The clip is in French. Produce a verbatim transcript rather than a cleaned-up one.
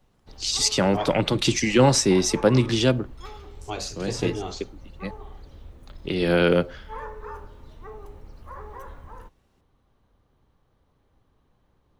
Ce qui en, ouais. en tant qu'étudiant, c'est pas négligeable. Ouais, c'est ouais, très, très bien. Compliqué. Et euh...